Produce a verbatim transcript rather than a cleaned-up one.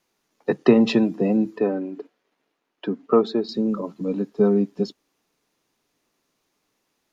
Attention then turned to processing of military dispatches.